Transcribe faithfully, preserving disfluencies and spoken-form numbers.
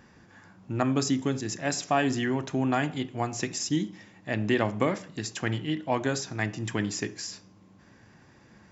Number sequence is S five zero two nine eight one six C and date of birth is twenty-eighth August nineteen twenty-six.